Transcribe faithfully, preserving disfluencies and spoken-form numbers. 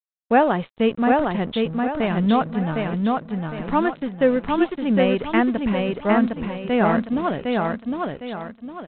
Well, I state my well, I state my well, they are not denied. They are not denied. The promises so repeatedly made and the made and the they are acknowledged. They are acknowledged. They are acknowledged.